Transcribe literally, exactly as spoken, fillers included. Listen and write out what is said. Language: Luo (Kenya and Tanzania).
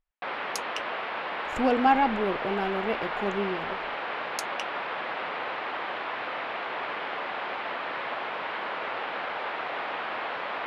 Thuol marabuor onalore e kor yien.